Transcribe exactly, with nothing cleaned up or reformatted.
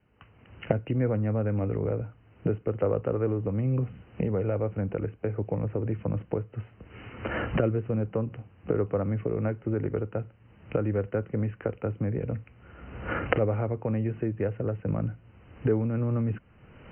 Aquí me bañaba de madrugada, despertaba tarde los domingos y bailaba frente al espejo con los audífonos puestos. Tal vez suene tonto, pero para mí fueron actos de libertad, la libertad que mis cartas me dieron. Trabajaba con ellos seis días a la semana, de uno en uno mis